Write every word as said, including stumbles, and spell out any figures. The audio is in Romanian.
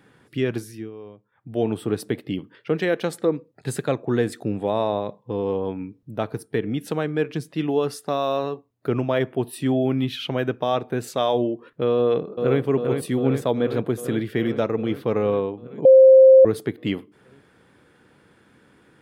pierzi uh, bonusul respectiv. Și atunci e această, trebuie să calculezi cumva uh, dacă îți permiți să mai mergi în stilul ăsta, că nu mai ai poțiuni și așa mai departe, sau uh, rămâi fără poțiuni, sau mergi înapoi stilul Riferului, dar rămâi fără respectiv.